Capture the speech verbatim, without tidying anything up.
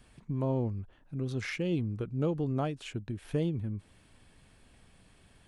moan, and was ashamed that noble knights should defame him.